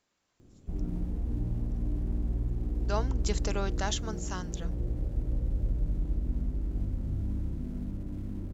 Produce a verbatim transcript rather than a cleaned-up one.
дом где второй этаж мансандра